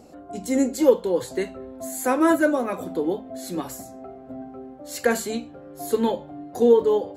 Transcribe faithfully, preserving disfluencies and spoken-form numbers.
一日を通して様々なことをします。しかし、その行動、